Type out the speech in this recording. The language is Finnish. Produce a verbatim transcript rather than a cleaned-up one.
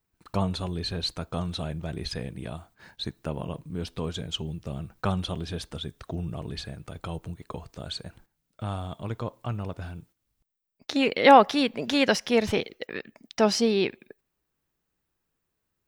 kansallisesta kansainväliseen ja sitten tavallaan myös toiseen suuntaan kansallisesta sitten kunnalliseen tai kaupunkikohtaiseen. Ää, oliko Annalla tähän? Ki- joo, ki- kiitos Kirsi. Tosi